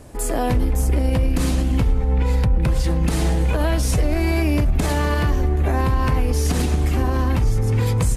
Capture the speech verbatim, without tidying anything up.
eternity, but you'll never see the price it costs.